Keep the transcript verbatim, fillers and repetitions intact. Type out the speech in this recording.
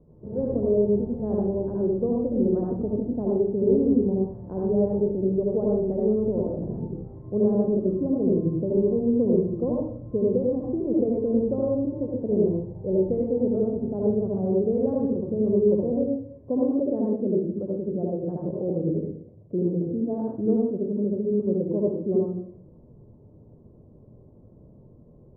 Reponer su cargo a los doce emblemáticos fiscales que él mismo había detenido cuarenta y ocho horas antes. Una resolución del Ministerio Público indicó que deja sin efecto en todos sus extremos el cese de los fiscales Rafael Vela y José Domingo Pérez como integrantes del equipo especial del caso Odebrecht, que investiga los presuntos vínculos de corrupción